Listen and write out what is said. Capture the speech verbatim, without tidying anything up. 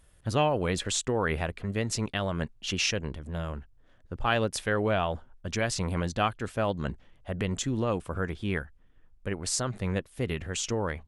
As always, her story had a convincing element she shouldn't have known. The pilot's farewell, addressing him as Doctor Feldman, had been too low for her to hear, but it was something that fitted her story.